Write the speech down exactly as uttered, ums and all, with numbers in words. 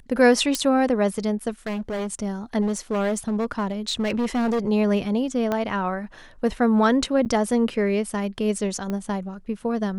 The grocery store, the residence of Frank Blaisdell, and Miss Flora's humble cottage might be found at nearly any daylight hour, with from one to a dozen curious-eyed gazers on the sidewalk before them.